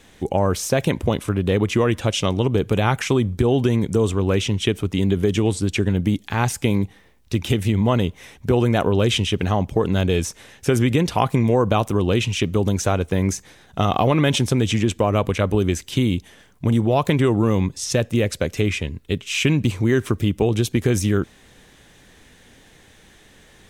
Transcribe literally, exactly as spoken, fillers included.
Our second point for today, which you already touched on a little bit, but actually building those relationships with the individuals that you're going to be asking to give you money, building that relationship and how important that is. So as we begin talking more about the relationship building side of things, uh, I want to mention something that you just brought up, which I believe is key. When you walk into a room, set the expectation. It shouldn't be weird for people just because you're